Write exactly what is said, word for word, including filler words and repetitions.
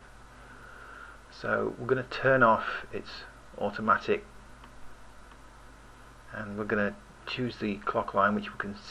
So we're going to turn off its automatic, and we're going to choose the clock line, which we can